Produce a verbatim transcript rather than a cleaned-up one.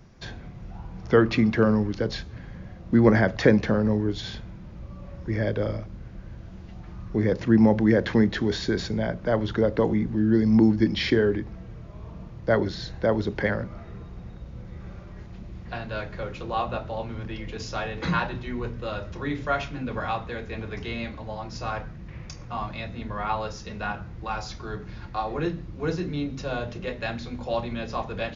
thirteen turnovers. That's we want to have ten turnovers. We had uh, we had three more, but we had twenty-two assists, and that that was good. I thought we, we really moved it and shared it. That was that was apparent. And uh, Coach, a lot of that ball movement that you just cited had to do with the three freshmen that were out there at the end of the game alongside um, Anthony Morales in that last group. Uh, what did what does it mean to to get them some quality minutes off the bench?